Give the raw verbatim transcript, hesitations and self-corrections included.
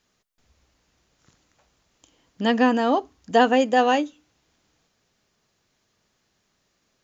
ноггано оп давай давай